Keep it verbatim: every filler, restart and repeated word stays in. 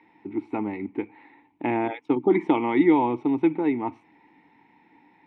Giustamente. Ehm, insomma quali sono io sono sempre rimas